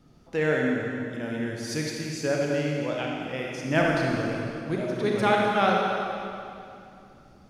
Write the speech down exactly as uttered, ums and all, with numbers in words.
there, and, you know, you're sixty, seventy, well, I mean, it's never too late. We, we talked about